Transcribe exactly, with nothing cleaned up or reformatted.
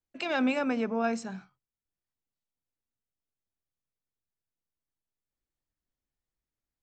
Que mi amiga me llevó a esa.